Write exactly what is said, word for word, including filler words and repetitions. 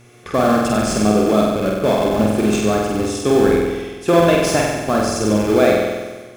prioritise some other work that I've got. I want to finish writing this story. So I'll make sacrifices along the way.